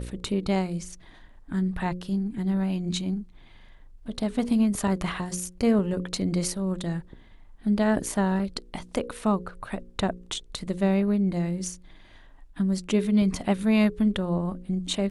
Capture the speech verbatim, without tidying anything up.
for two days, unpacking and arranging, but everything inside the house still looked in disorder, and outside a thick fog crept up to the very windows and was driven into every open door and choked